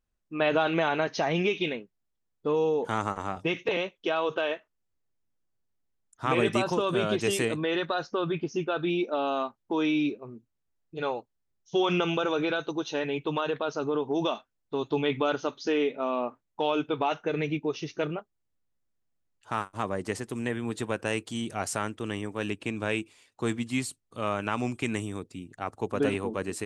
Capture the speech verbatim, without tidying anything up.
मैदान में आना चाहेंगे कि नहीं। तो हाँ हाँ हाँ। देखते हैं क्या होता है। हाँ मेरे भाई पास देखो तो अभी अ, किसी जैसे। मेरे पास तो अभी किसी का भी अ, कोई यू नो फोन नंबर वगैरह तो कुछ है नहीं। तुम्हारे पास अगर होगा तो तुम एक बार सबसे कॉल पे बात करने की कोशिश करना। हाँ हाँ भाई, जैसे तुमने भी मुझे बताया कि आसान तो नहीं होगा, लेकिन भाई कोई भी चीज़ अ, नामुमकिन नहीं होती, आपको पता ही बिल्कुल होगा। जैसे